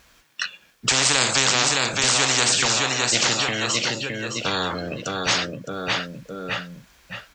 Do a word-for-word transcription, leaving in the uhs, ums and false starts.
Utiliser la, visualisation, la visualisation, visualisation, écriture, écriture, euh, euh, euh, euh,